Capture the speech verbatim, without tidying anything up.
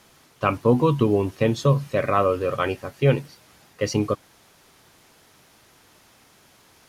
Tampoco tuvo un censo cerrado de organizaciones, que se incorporaron.